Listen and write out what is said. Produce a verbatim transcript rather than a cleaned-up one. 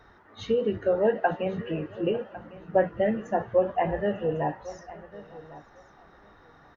She recovered again briefly, but then suffered another relapse.